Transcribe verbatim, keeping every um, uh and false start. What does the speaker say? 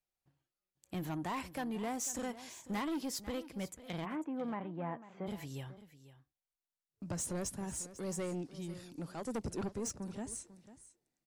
En vandaag kan u luisteren naar een gesprek met Radio Maria Servië. Beste luisteraars, wij zijn hier nog altijd op het Europees Congres.